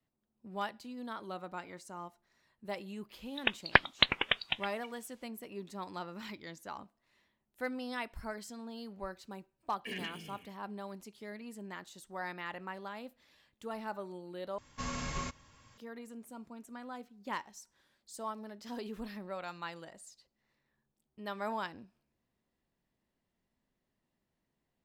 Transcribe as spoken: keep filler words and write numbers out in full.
What do you not love about yourself that you can change? Write a list of things that you don't love about yourself. For me, I personally worked my fucking ass off to have no insecurities, and that's just where I'm at in my life. Do I have a little insecurities in some points in my life? Yes. So I'm going to tell you what I wrote on my list. Number one.